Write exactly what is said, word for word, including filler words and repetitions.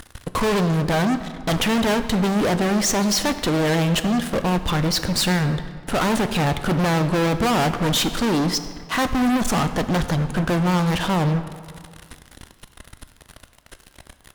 accordingly done, and turned out to be a very satisfactory arrangement for all parties concerned, for either cat could now go abroad when she pleased, happy in the thought that nothing could go wrong at home.